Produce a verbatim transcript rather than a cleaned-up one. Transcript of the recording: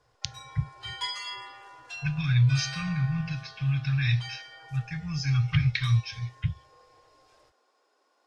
The boy was strongly wanted to retaliate, but he was in a free country.